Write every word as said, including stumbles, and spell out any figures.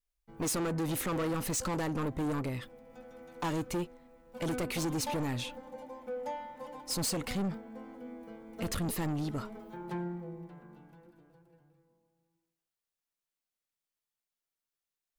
Mais son mode de vie flamboyant fait scandale dans le pays en guerre. Arrêtée, elle est accusée d'espionnage. Son seul crime ? Être une femme libre.